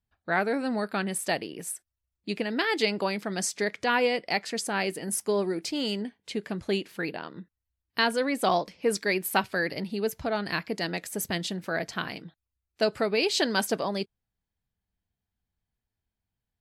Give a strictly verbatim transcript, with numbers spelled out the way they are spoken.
rather than work on his studies. You can imagine going from a strict diet, exercise, and school routine to complete freedom. As a result, his grades suffered and he was put on academic suspension for a time. Though probation must have only